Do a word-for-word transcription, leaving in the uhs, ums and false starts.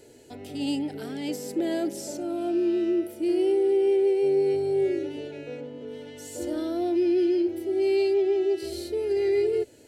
King, I smelled something, something sweet.